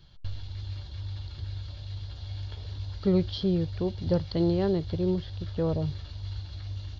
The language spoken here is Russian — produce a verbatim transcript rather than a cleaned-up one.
включи ютуб дартаньян и три мушкетера